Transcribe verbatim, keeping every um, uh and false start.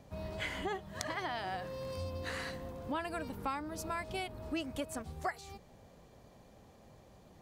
Want to go to the farmer's market? We can get some fresh